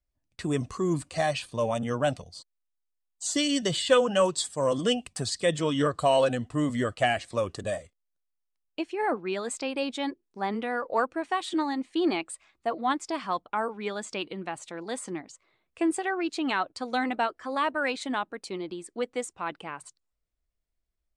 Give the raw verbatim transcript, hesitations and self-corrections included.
to improve cash flow on your rentals. See the show notes for a link to schedule your call and improve your cash flow today. If you're a real estate agent, lender, or professional in Phoenix that wants to help our real estate investor listeners, consider reaching out to learn about collaboration opportunities with this podcast.